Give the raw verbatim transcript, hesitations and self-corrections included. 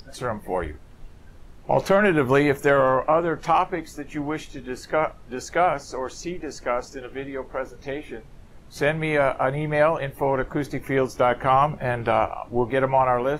answer them for you. Alternatively, if there are other topics that you wish to discuss, discuss or see discussed in a video presentation, send me a, an email, info at acoustic fields dot com, and uh, we'll get them on our list.